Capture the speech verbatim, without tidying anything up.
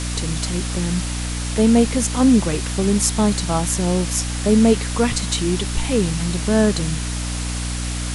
Imitate them. They make us ungrateful in spite of ourselves. They make gratitude a pain and a burden.